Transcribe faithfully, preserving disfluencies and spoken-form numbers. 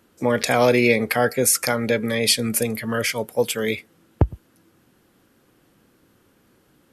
mortality and carcass condemnations in commercial poultry.